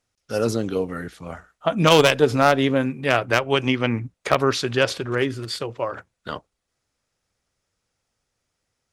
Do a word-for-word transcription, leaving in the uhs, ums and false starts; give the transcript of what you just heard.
That doesn't go very far. Uh, no, that does not even, yeah, that wouldn't even cover suggested raises so far. No.